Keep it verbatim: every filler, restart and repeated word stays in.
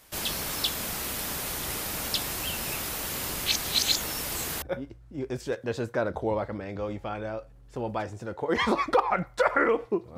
you, you, it's just, that's just got a core like a mango, you find out. Someone bites into the core, you're like, God damn!